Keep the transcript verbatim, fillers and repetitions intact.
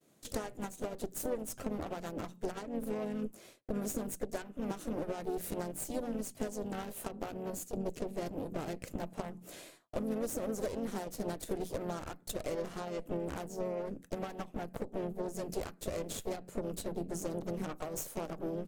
gestalten, dass Leute zu uns kommen, aber dann auch bleiben wollen. Wir müssen uns Gedanken machen über die Finanzierung des Personalverbandes. Die Mittel werden überall knapper. Und wir müssen unsere Inhalte natürlich immer aktuell halten. Also immer noch mal gucken, wo sind die aktuellen Schwerpunkte, die besonderen Herausforderungen.